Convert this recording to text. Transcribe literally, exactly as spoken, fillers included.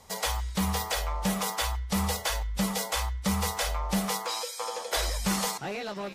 Ahí la